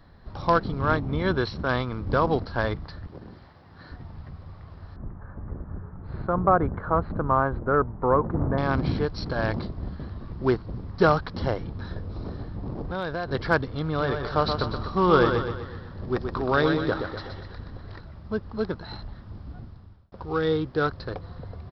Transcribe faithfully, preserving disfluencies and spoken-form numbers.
parking right near this thing and double taped. Somebody customized their broken down shit stack with duct tape. Not only that, they tried to emulate a custom hood with gray duct tape. Look, look at that. Gray duct tape.